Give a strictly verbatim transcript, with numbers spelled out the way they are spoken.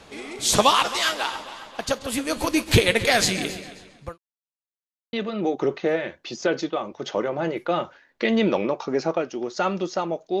सवार देंगा। अच्छा तुसी वेखो दी खेड कैसी है। 깻잎은 뭐 그렇게 비싸지도 않고 저렴하니까 깻잎 넉넉하게 사가지고 쌈도 싸먹고